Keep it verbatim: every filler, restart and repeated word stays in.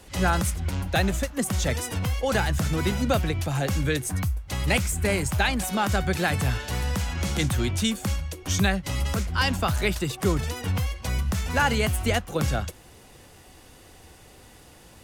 planst, deine Fitness checkst oder einfach nur den Überblick behalten willst. Nextday ist dein smarter Begleiter. Intuitiv, schnell und einfach richtig gut. Lade jetzt die App runter.